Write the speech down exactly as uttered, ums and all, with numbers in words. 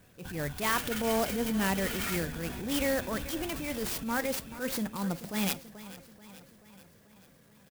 if you're adaptable, it doesn't matter if you're a great leader, or even if you're the smartest person on the planet.